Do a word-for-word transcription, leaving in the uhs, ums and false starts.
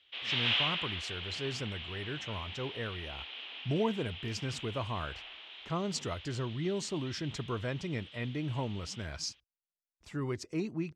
and property services in the Greater Toronto Area. More than a business with a heart, Construct is a real solution to preventing and ending homelessness. Through its eight-week